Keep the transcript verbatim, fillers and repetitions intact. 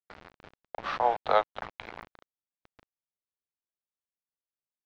Ушел так другим.